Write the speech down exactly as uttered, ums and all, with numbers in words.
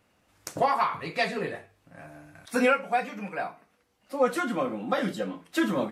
哗哈的干手来了。嗯，自己儿不坏就这么个了。这我就这么用，没有结嘛，就这么。